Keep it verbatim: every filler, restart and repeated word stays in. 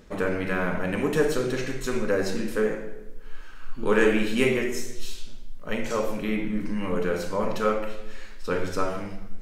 Und dann wieder meine Mutter zur Unterstützung oder als Hilfe. Oder wie hier jetzt einkaufen gehen üben oder Smalltalk, solche Sachen.